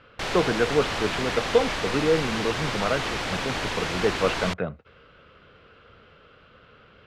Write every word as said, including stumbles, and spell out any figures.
Только для творческого человека в том, что вы реально не должны заморачиваться на том, чтобы продвигать ваш контент.